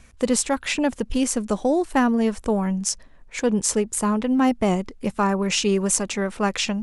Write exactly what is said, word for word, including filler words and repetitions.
The destruction of the peace of the whole family of Thorns. Shouldn't sleep sound in my bed, if I were she, with such a reflection.